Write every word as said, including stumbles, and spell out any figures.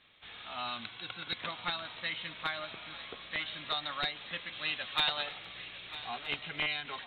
Um, this is the co-pilot station. Pilot station's on the right, typically to pilot uh, a command or